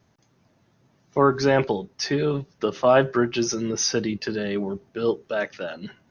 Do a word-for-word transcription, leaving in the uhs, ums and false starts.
For example, two of the five bridges in the city today were built back then.